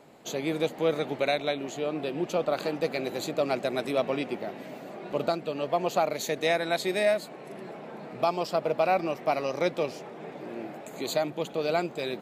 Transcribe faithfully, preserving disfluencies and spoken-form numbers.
Seguir después recuperar la ilusión de mucha otra gente que necesita una alternativa política. Por tanto, nos vamos a resetear en las ideas, vamos a prepararnos para los retos que se han puesto delante